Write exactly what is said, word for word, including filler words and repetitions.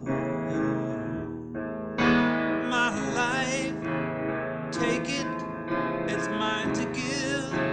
My life, take it, it's mine to give.